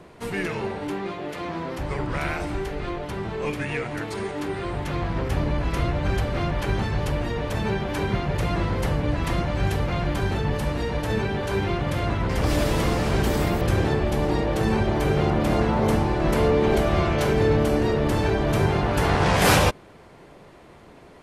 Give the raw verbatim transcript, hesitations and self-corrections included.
Feel the wrath of the Undertaker.